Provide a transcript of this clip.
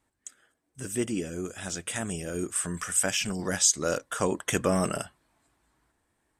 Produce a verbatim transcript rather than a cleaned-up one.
The video has a cameo from professional wrestler Colt Cabana.